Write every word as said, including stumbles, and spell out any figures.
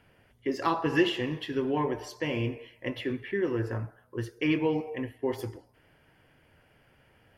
His opposition to the war with Spain and to imperialism was able and forcible.